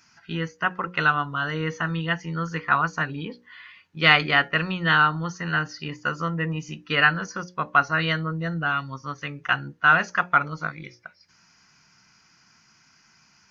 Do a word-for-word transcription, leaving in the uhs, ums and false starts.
fiesta porque la mamá de esa amiga sí nos dejaba salir y allá terminábamos en las fiestas donde ni siquiera nuestros papás sabían dónde andábamos. Nos encantaba escaparnos a fiestas.